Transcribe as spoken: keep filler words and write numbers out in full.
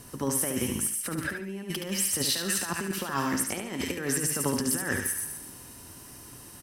savings, from premium gifts to show-stopping flowers and irresistible desserts.